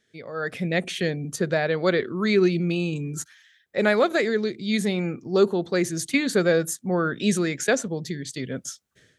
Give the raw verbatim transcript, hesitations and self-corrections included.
or a connection to that and what it really means. And I love that you're lo- using local places too, so that it's more easily accessible to your students.